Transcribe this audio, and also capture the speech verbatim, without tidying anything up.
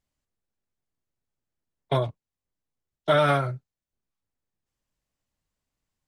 Ờ. À.